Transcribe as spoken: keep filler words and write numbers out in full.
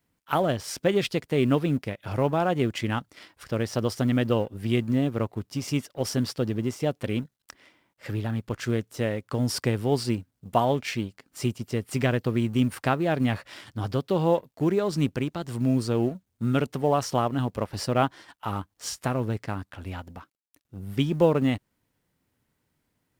Ale späť ešte k tej novinke Hrobára devčina, v ktorej sa dostaneme do Viedne v roku tisícosemstodeväťdesiattri. Chvíľami počujete konské vozy, balčík, cítite cigaretový dym v kaviarniach, no a do toho kuriózny prípad v múzeu, mŕtvola slávneho profesora a staroveká kliatba. Výborne.